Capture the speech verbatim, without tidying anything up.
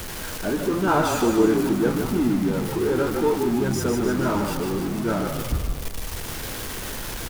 ariko ntashobore kujya kwiga kubera ko ibyo asabwa nta bushobozi bwabyo.